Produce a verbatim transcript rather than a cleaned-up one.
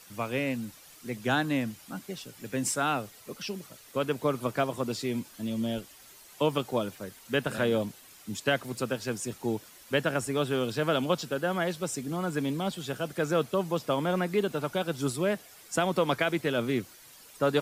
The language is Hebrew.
ורן, לגנם, מה הקשר? לבן סער, לא קשור בכלל. קודם כל, כבר כמה חודשים, אני אומר, overqualified, בטח היום, עם שתי הקבוצות איך שהם שיחקו, בטח הסגנון של באר שבע, למרות שאתה יודע מה, יש בסגנון הזה מין משהו שאחד כזה עוד טוב בו, שאתה אומר נגיד, אתה תוקח את ז'וזווה, שם אותו מכבי תל אביב.